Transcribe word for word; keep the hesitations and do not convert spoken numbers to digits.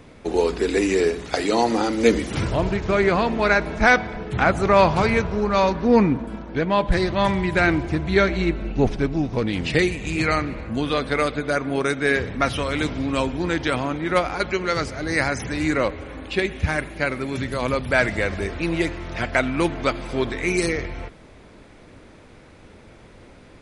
مبادله پیام هم نمی‌دونیم. آمریکایی‌ها مرتب از راه‌های گوناگون به ما پیغام میدن که بیایید گفتگو کنیم. کی ایران مذاکرات در مورد مسائل گوناگون جهانی را از جمله مسئله هسته‌ای را کی ترک کرده بودی که حالا برگرده؟ این یک تقلب و خدعه